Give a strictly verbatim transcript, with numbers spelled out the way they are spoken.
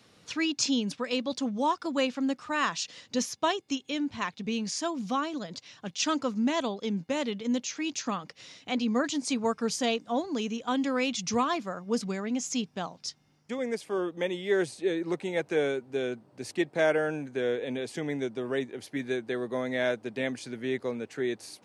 Three teens were able to walk away from the crash, despite the impact being so violent, a chunk of metal embedded in the tree trunk. And emergency workers say only the underage driver was wearing a seatbelt. Doing this for many years, uh, looking at the, the, the skid pattern the, and assuming that the rate of speed that they were going at, the damage to the vehicle and the tree, it's